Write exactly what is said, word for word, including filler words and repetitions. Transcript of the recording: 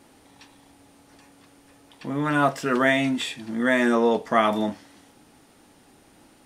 We went out to the range and we ran into a little problem.